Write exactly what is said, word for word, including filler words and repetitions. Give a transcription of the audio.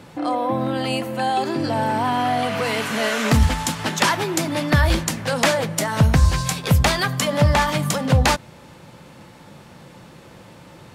Only felt alive with him. I'm driving in the night, the hood down. It's when I feel alive, when the one